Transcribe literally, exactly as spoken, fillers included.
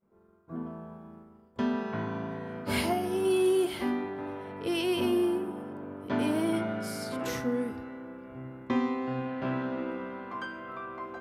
Hey, it's true.